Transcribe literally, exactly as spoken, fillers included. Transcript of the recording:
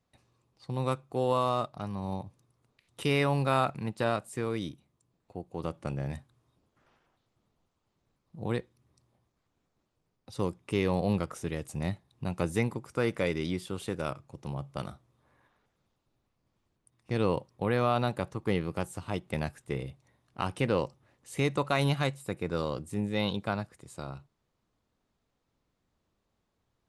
その学校は、あの、軽音がめちゃ強い高校だったんだよね。俺、そう、軽音音楽するやつね。なんか全国大会で優勝してたこともあったな。けど、俺はなんか特に部活入ってなくて、あ、けど、生徒会に入ってたけど、全然行かなくてさ、